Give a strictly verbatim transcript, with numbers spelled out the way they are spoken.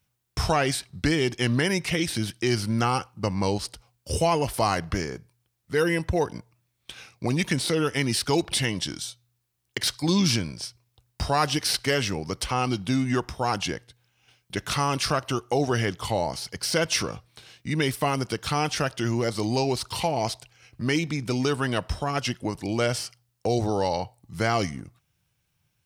price bid in many cases is not the most qualified bid. Very important. When you consider any scope changes, exclusions, project schedule, the time to do your project, the contractor overhead costs, et cetera, you may find that the contractor who has the lowest cost may be delivering a project with less overall value.